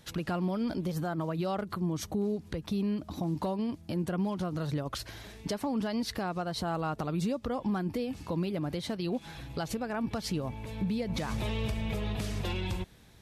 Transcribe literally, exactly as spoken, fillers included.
explicar el món des de Nova York, Moscou, Pequín, Hong Kong, entre molts altres llocs. Ja fa uns anys que va deixar la televisió, però manté, com ella mateixa diu, la seva gran passió, viatjar.